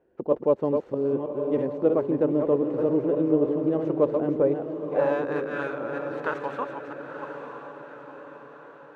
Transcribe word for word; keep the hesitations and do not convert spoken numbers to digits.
przykład płacąc, nie wiem, w sklepach internetowych za różne inne usługi, na przykład w M-Pay. W ten sposób?